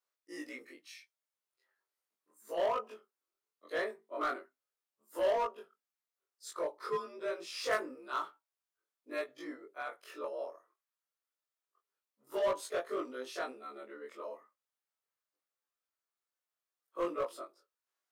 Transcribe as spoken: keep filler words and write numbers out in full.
i din pitch. Vad, okej, okay, var med nu. Vad ska kunden känna när du är klar? Vad ska kunden känna när du är klar? hundra procent.